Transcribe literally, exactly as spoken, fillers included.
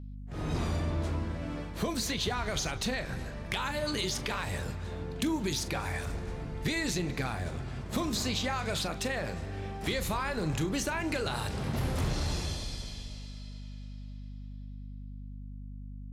fünfzig Jahre Saturn. Geil ist geil. Du bist geil. Wir sind geil. fünfzig Jahre Saturn. Wir feiern und du bist eingeladen.